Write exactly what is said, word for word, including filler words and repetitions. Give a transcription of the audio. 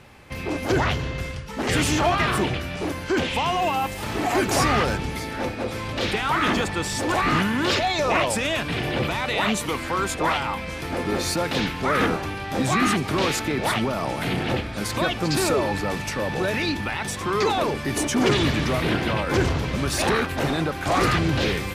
Follow up. Excellent. Down to just a slip. That's in. That ends the first round. The second player is using throw escapes well and has kept themselves out of trouble. Ready? That's true. Go. It's too early to drop your guard. A mistake can end up costing you big.